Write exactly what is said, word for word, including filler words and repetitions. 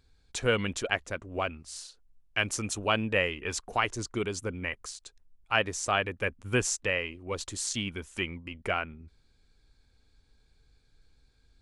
determined to act at once. And since one day is quite as good as the next, I decided that this day was to see the thing begun.